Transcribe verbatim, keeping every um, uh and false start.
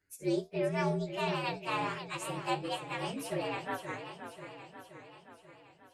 Street per una única gran arcada, assentat directament sobre la roca.